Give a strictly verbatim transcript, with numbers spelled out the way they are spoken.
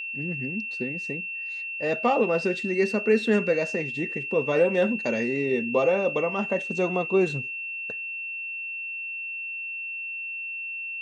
Uhum, sim, sim. É, Paulo, mas eu te liguei só pra isso mesmo, pegar essas dicas. Pô, valeu mesmo, cara. E bora, bora marcar de fazer alguma coisa.